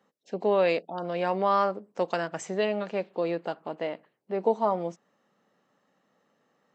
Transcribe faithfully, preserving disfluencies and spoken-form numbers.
すごい、あの、山とかなんか自然が結構豊かで、で、ご飯も